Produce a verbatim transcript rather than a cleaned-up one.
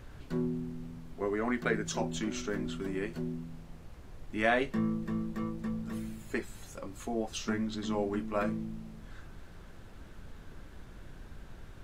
where we only play the top two strings for the E. The A, the fifth and fourth strings is all we play.